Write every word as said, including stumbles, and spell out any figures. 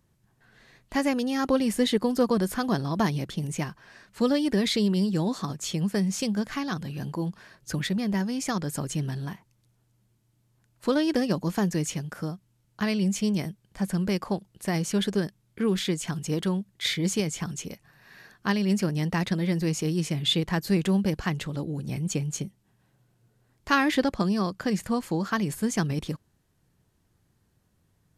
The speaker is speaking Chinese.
他在明尼阿波利斯市工作过的餐馆老板也评价，弗洛伊德是一名友好、勤奋、性格开朗的员工，总是面带微笑地走进门来。弗洛伊德有过犯罪前科，二零零七年他曾被控在休斯顿入室抢劫中持械抢劫。二零零九年达成的认罪协议显示，他最终被判处了五年监禁。他儿时的朋友克里斯托弗·哈里斯向媒体